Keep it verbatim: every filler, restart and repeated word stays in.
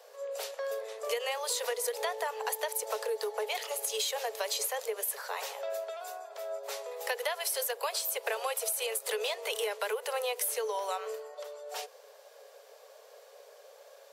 Для наилучшего результата оставьте покрытую поверхность еще на два часа для высыхания. Когда вы все закончите, промойте все инструменты и оборудование ксилолом.